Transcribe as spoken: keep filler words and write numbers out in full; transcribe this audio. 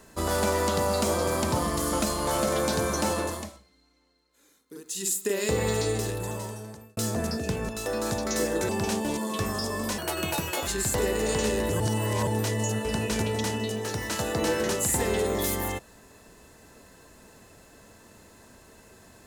But you stayed at home. But you stayed at home. Where it's safe.